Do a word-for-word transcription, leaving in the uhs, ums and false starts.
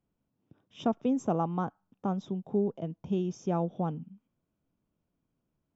Shaffiq Selamat Tan Soo Khoon and Tay Seow Huah